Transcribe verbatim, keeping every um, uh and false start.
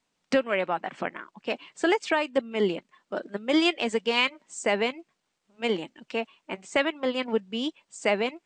don't worry about that for now. Okay, so let's write the million. Well, the million is again seven million. Okay, and seven million would be seven